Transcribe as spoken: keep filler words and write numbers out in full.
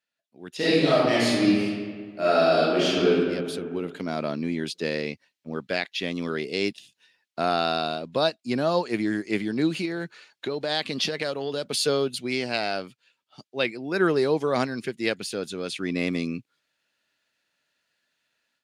We're taking off next week, uh, which would The episode would have come out on New Year's Day, and we're back January eighth. Uh, but you know, if you're if you're new here, go back and check out old episodes. We have like literally over one hundred fifty episodes of us renaming